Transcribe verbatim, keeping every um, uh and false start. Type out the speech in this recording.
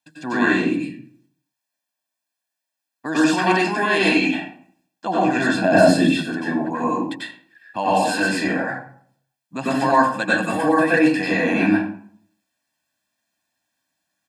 three. Verse twenty-three. Oh, here's a passage that they will quote. Paul says here, before, but before faith came,